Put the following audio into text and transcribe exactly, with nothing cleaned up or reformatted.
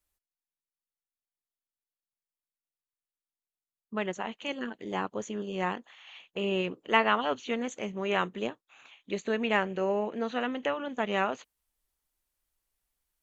Bueno, sabes que la, la posibilidad, eh, la gama de opciones es muy amplia. Yo estuve mirando no solamente voluntariados,